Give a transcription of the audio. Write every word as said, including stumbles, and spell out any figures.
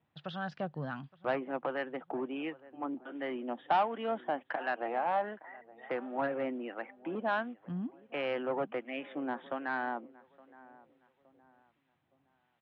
las personas que acudan? Vais a poder descubrir un montón de dinosaurios a escala real, se mueven y respiran. ¿Mm? Eh, luego tenéis una zona